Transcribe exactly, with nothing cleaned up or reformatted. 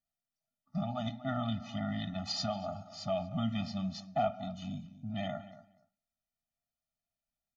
the late early period of Silla saw Buddhism's apogee there.